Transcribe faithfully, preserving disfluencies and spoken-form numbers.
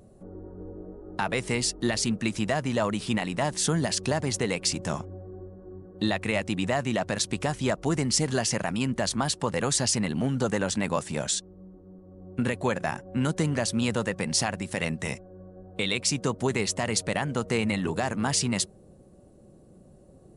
A veces, la simplicidad y la originalidad son las claves del éxito. La creatividad y la perspicacia pueden ser las herramientas más poderosas en el mundo de los negocios. Recuerda, no tengas miedo de pensar diferente. El éxito puede estar esperándote en el lugar más inesperado.